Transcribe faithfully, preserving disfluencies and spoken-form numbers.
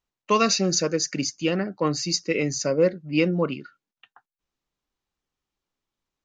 Toda sensatez cristiana consiste en saber bien morir.